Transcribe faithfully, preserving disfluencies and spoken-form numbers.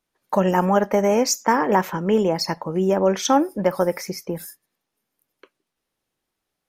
Con la muerte de esta, la familia Sacovilla-Bolsón dejó de existir.